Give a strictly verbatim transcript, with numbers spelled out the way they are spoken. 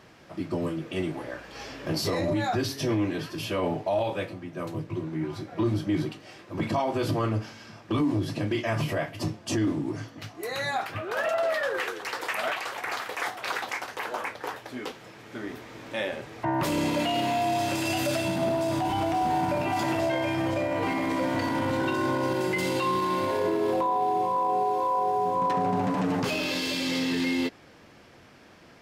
be going anywhere. And so we, this tune is to show all that can be done with blues music, blues music. And we call this one Blues Can Be Abstract Too. Yeah. All right. One, two, three, and